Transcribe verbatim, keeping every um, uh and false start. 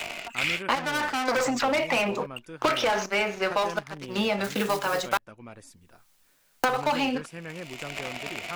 Ai, dona Cândida, você se intrometendo. Porque às vezes eu volto da academia, meu filho voltava de baixo. Estava correndo.